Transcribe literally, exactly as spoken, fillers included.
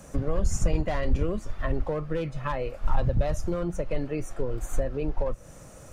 Ambrose, Saint Andrews and Coatbridge High are the best known secondary schools serving Coatbridge.